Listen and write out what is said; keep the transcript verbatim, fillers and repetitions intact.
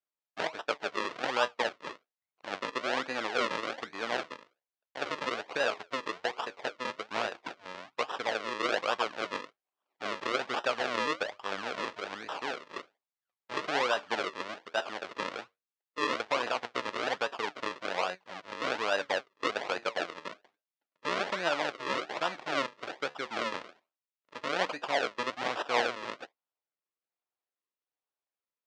Questa cosa l'ho fatto. Non potevo anche non avere così, no? Adesso devo fare tutto boxe technique mai. Boxe la vidéo, bravo, bravo. Non dovrebbe stare un minuto, non è per le sue. Before that video, that's not a video. The funny thing is that the better people like, never right about the sake of it. The thing I want to do, sometimes perspective movement. I want to call it myself.